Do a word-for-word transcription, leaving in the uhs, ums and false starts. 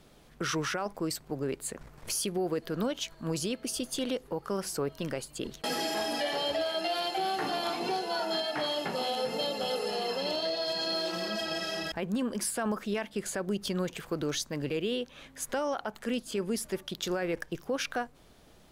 жужжалку из пуговицы. Всего в эту ночь музей посетили около сотни гостей. Одним из самых ярких событий ночи в художественной галерее стало открытие выставки «Человек и кошка»